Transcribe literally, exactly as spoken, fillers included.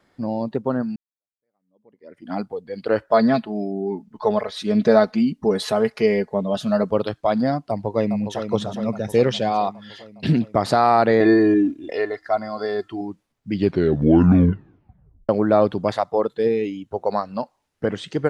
no te ponen, ¿no? Porque al final, pues dentro de España, tú como residente de aquí, pues sabes que cuando vas a un aeropuerto de España tampoco hay tampoco muchas hay cosas, ¿no? que hacer, o sea, pasar el, el escaneo de tu billete de vuelo, en algún lado tu pasaporte y poco más, ¿no? Pero sí que